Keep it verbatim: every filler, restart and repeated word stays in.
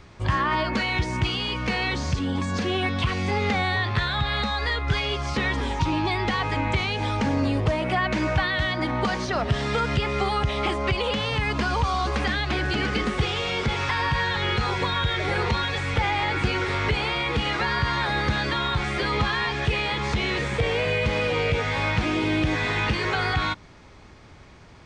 I wear sneakers, she's cheer captain, and I'm on the bleachers, dreaming about the day when you wake up and find that what you're looking for has been here the whole time. If you could see that I'm the one who understands you, been here all along, so why can't you see you belong?